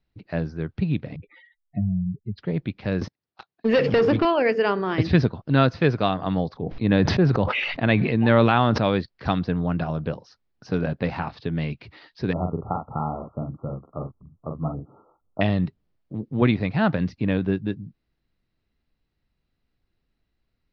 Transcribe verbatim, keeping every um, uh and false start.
as their piggy bank. And it's great because is it physical we, or is it online? It's physical. No, it's physical. I'm, I'm old school. You know, it's physical. And I and their allowance always comes in one dollar bills, so that they have to make so they have a tactile sense of, of of money. And what do you think happens? You know, the the